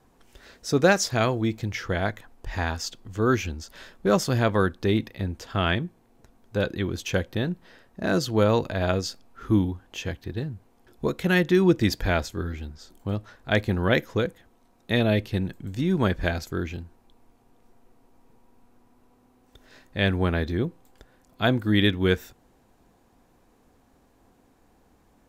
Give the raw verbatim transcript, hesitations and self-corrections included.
So that's how we can track past versions. We also have our date and time that it was checked in, as well as who checked it in. What can I do with these past versions? Well, I can right click and I can view my past version. And when I do, I'm greeted with